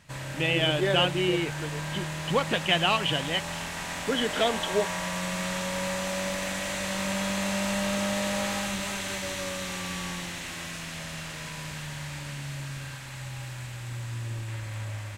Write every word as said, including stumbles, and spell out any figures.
Mais euh, dans des... Toi, t'as quel âge, Alex? Moi, j'ai trente-trois.